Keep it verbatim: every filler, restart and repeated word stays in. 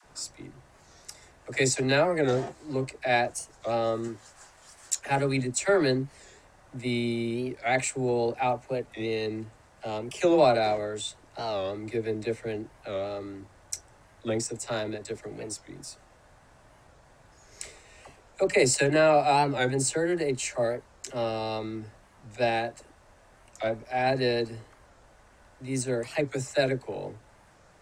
speed. Okay, so now we're going to look at um, how do we determine the actual output in um, kilowatt hours um, given different um, lengths of time at different wind speeds. Okay, so now um, I've inserted a chart um, that I've added. These are hypothetical